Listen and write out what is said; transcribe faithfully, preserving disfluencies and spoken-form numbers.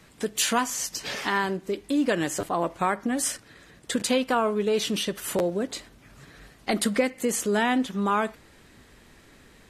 the trust and the eagerness of our partners to take our relationship forward and to get this landmark